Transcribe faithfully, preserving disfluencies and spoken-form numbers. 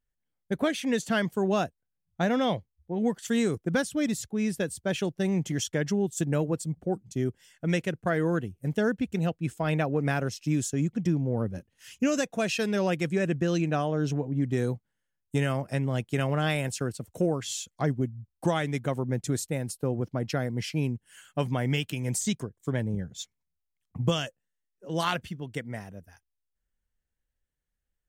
The question is time for what? I don't know. What works for you? The best way to squeeze that special thing into your schedule is to know what's important to you and make it a priority. And therapy can help you find out what matters to you so you can do more of it. You know that question? They're like, if you had a billion dollars, what would you do? You know, and like, you know, when I answer, it's of course, I would grind the government to a standstill with my giant machine of my making in secret for many years. But a lot of people get mad at that.